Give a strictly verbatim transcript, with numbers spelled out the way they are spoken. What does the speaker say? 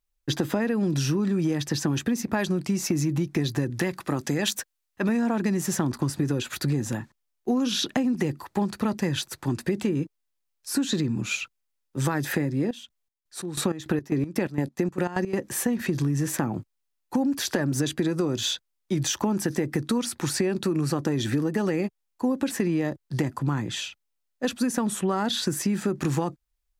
Sexta-feira, um de julho, e estas são as principais notícias e dicas da D E C O Proteste, a maior organização de consumidores portuguesa. Hoje, em D E C O ponto proteste ponto pt, sugerimos: vai de férias? Soluções para ter internet temporária sem fidelização. Como testamos aspiradores e descontos até catorze por cento nos hotéis Vila Galé com a parceria D E C O mais. A exposição solar excessiva provoca